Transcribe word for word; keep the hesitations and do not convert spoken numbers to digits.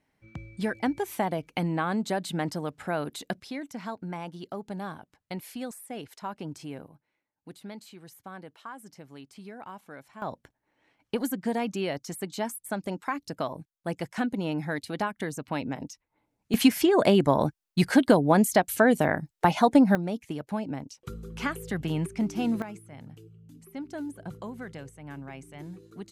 Your empathetic and non-judgmental approach appeared to help Maggie open up and feel safe talking to you, which meant she responded positively to your offer of help. It was a good idea to suggest something practical, like accompanying her to a doctor's appointment. If you feel able, you could go one step further by helping her make the appointment. Castor beans contain ricin. Symptoms of overdosing on ricin, which